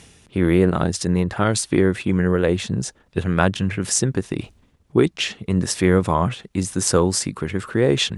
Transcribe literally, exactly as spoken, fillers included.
He realized in the entire sphere of human relations that imaginative sympathy, which, in the sphere of art, is the sole secret of creation.